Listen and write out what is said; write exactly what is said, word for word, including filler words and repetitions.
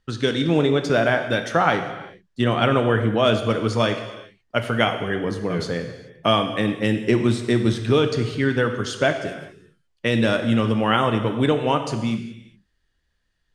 was good. Even when he went to that that tribe, you know, I don't know where he was, but it was like, I forgot where he was, what I'm saying. Um, and and it was it was good to hear their perspective and, uh, you know, the morality. But we don't want to be